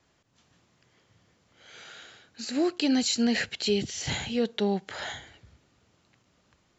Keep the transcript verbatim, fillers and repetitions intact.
звуки ночных птиц ютуб